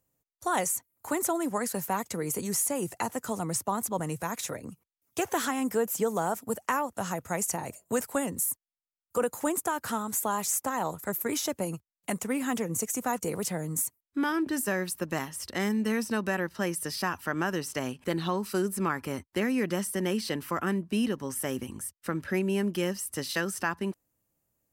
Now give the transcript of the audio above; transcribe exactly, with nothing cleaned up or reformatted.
Plus, Quince only works with factories that use safe, ethical, and responsible manufacturing. Get the high-end goods you'll love without the high price tag with Quince. Go to quince.com slash style for free shipping and three sixty-five day returns. Mom deserves the best, and there's no better place to shop for Mother's Day than Whole Foods Market. They're your destination for unbeatable savings, from premium gifts to show-stopping